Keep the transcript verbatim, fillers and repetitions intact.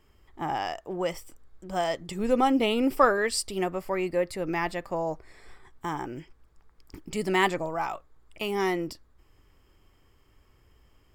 uh, with the do the mundane first, you know, before you go to a magical, um, do the magical route. And